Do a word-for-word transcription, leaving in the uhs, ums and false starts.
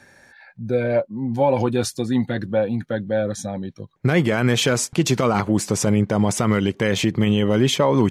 de valahogy ezt az Impactbe, Impactbe erre számítok. Na igen, és ezt kicsit aláhúzta szerintem a Summer League teljesítményével is, ahol úgy